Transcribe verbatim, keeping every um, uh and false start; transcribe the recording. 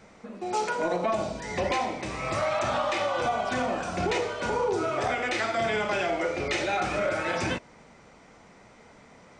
Oro pão, pão.